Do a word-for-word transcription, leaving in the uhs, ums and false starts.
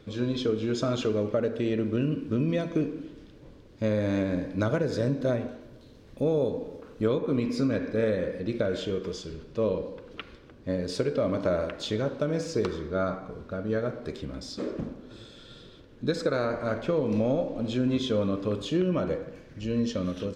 じゅうに章じゅうさん章が置かれている 文, 文脈、えー、流れ全体をよく見つめて理解しようとすると、えー、それとはまた違ったメッセージが浮かび上がってきます。ですから今日もじゅうに章の途中までじゅうに章の途